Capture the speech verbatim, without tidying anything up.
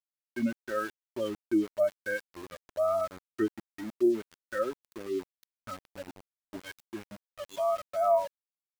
in a church close to it like that. There were a lot of Christian people in the church, so kind of question a lot about